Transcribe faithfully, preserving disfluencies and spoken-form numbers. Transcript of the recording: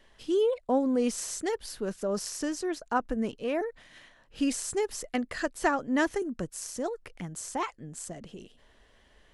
He only snips with those scissors up in the air. He snips and cuts out nothing but silk and satin, said he.